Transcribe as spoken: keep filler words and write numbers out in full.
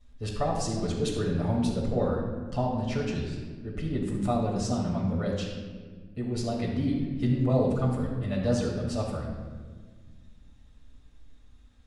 This prophecy was whispered in the homes of the poor, taught in the churches, repeated from father to son among the rich. It was like a deep, hidden well of comfort in a desert of suffering.